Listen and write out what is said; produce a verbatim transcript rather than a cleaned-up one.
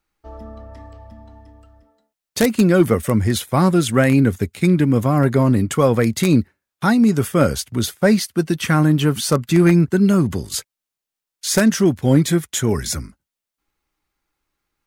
Taking over from his father's reign of the Kingdom of Aragon in twelve eighteen, Jaime the First was faced with the challenge of subduing the nobles. Central point of tourism.